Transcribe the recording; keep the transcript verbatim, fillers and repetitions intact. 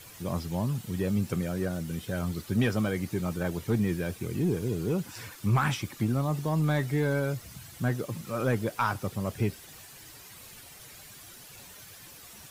az van, ugye, mint ami a jelenetben is elhangzott, hogy mi az a melegítő nadrág, vagy hogy nézel ki, hogy másik pillanatban meg, meg a legártatlanabb hét